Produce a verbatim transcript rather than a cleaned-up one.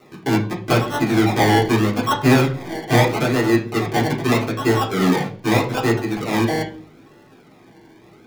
Passiv Walkman is responsible for the case alone. Walkman is on